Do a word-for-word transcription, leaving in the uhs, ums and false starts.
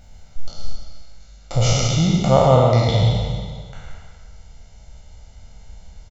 пошути про орбиту.